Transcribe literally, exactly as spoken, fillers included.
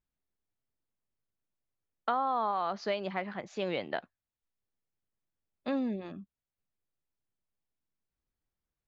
哦，所以你还是很幸运的。嗯。